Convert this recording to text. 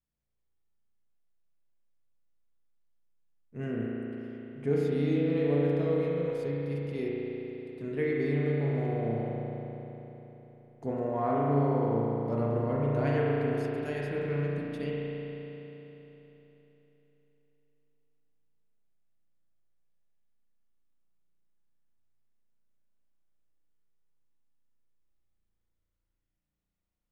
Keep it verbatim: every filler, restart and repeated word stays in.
Mm, yo sí, mira, igual he estado viendo, no sé, que es que tendría que pedirme como, como algo para probar mi talla, porque no sé qué talla soy realmente en Shein.